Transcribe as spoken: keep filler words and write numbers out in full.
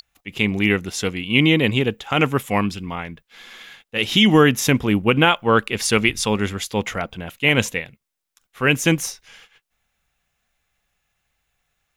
became leader of the Soviet Union, and he had a ton of reforms in mind that he worried simply would not work if Soviet soldiers were still trapped in Afghanistan. For instance,